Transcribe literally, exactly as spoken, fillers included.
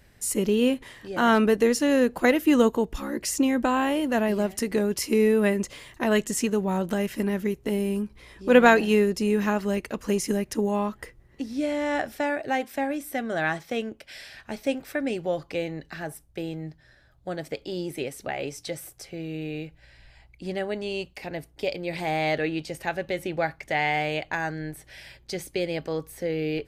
city, yeah. um, but there's a quite a few local parks nearby that I yeah. love to go to, and I like to see the wildlife and everything. Yeah. What about you? Do you have like a place you like to walk? Yeah, very like very similar. I think I think for me, walking has been one of the easiest ways just to, you know, when you kind of get in your head or you just have a busy work day, and just being able to